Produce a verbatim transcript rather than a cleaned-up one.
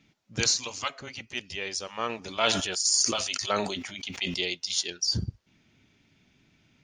The Slovak Wikipedia is among the largest Slavic language Wikipedia editions.